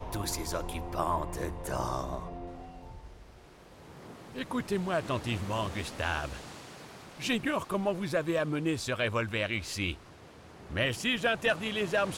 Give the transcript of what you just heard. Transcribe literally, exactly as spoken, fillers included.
tous ses occupants dedans. Écoutez-moi attentivement, Gustave. J'ignore comment vous avez amené ce revolver ici. Mais si j'interdis les armes